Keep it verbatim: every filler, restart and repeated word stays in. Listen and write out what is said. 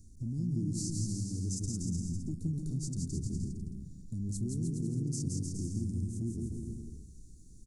Mongoose had by this time become accustomed to him, and his words were themselves behaving freely.